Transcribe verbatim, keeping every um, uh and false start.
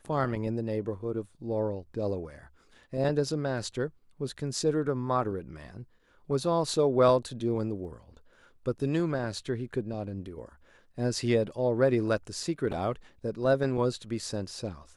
farming in the neighborhood of Laurel, Delaware, and as a master was considered a moderate man, was also well-to-do in the world. But the new master he could not endure, as he had already let the secret out that Levin was to be sent south.